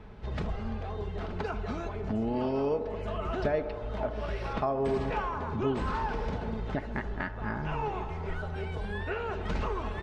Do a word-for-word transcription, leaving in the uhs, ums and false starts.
Whoop. Take a foul. Boom.